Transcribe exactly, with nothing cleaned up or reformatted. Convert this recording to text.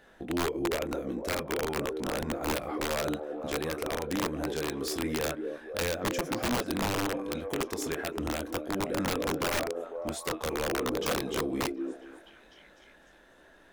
موضوع وبعدنا بنتابعه ونطمئن على أحوال الجاليات العربية ومنها الجالية المصرية. عم نشوف محمد إنه كل التصريحات من هناك تقول أن الأوضاع مستقرة والمجال الجوي